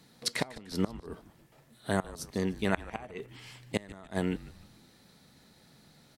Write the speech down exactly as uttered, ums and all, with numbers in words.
It's Kyrie's number, and, and you know I had it, and uh, and